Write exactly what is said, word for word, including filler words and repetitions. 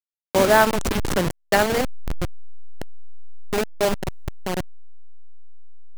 podamos solicitarle